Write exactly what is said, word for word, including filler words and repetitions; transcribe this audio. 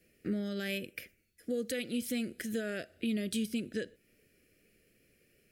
more like, well, don't you think that, you know, do you think that